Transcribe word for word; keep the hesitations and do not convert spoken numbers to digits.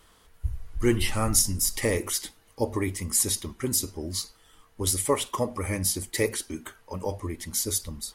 Brynjs-Hansen's text, "Operating System Principles", was the first comprehensive textbook on operating systems.